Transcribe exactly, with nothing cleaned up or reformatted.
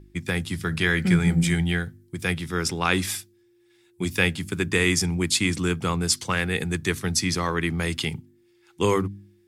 We thank you for Gary Gilliam mm-hmm. Junior We thank you for his life. We thank you for the days in which he has lived on this planet and the difference he's already making. Lord,